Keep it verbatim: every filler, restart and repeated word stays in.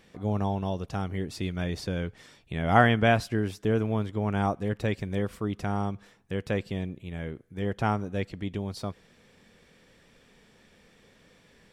going on all the time here at C M A. So, you know, our ambassadors, they're the ones going out. They're taking their free time. They're taking, you know, their time that they could be doing something.